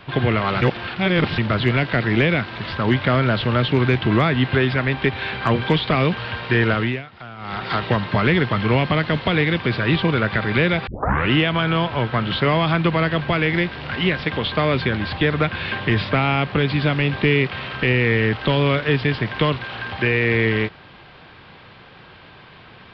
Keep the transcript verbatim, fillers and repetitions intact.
como la Balanza, invasión La Carrilera, que está ubicado en la zona sur de Tuluá, allí precisamente a un costado de la vía a, a Campo Alegre. Cuando uno va para Campo Alegre, pues ahí sobre La Carrilera, ahí a mano, o cuando usted va bajando para Campo Alegre, ahí a ese costado hacia la izquierda está precisamente eh, todo ese sector de